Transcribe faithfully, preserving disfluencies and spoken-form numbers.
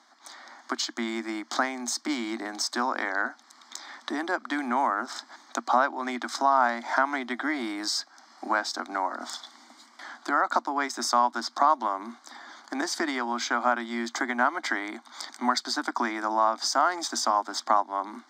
which would be the plane speed in still air. To end up due north, the pilot will need to fly how many degrees west of north? There are a couple ways to solve this problem. In this video, we'll show how to use trigonometry, and more specifically, the law of sines to solve this problem.